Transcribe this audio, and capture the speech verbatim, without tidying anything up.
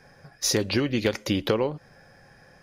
Si aggiudica il titolo